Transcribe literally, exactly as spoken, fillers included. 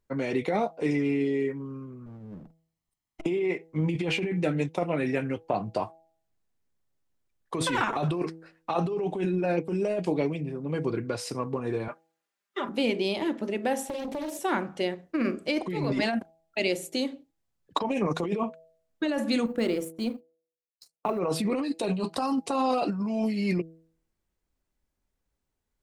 America e, mm, e mi piacerebbe ambientarla negli anni Ottanta. Così, Ah, adoro, adoro quel- quell'epoca, quindi secondo me potrebbe essere una buona idea. ah, vedi, eh, potrebbe essere interessante. Mm, e tu come Quindi, la svilupperesti? come non ho capito? Come la svilupperesti? Allora, sicuramente anni ottanta lui